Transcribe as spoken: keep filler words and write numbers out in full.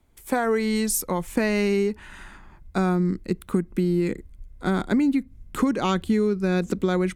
fairies or fae. Um, it could be, uh, I mean, you could argue that the Blair Witch